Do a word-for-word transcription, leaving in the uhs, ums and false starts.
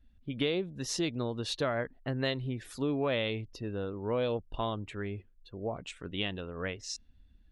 He gave the signal to start, and then he flew away to the royal palm tree to watch for the end of the race.